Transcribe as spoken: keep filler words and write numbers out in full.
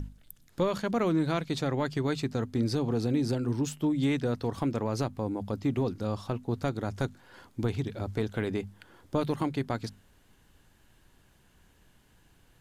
په خبر او نګار کې چارواکي وایي چې تر پنځه ورځې ځنډ وروسته یې د تورخم دروازه په موقتی ډول د خلکو تګ راتګ بهیر پیل کړی دی. په تورخم کې پاکستان